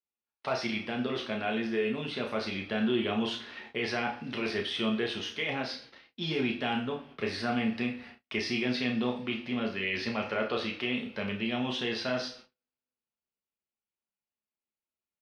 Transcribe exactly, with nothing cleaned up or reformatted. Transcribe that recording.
facilitando los canales de denuncia, facilitando, digamos, esa recepción de sus quejas y evitando precisamente que sigan siendo víctimas de ese maltrato. Así que también, digamos, esas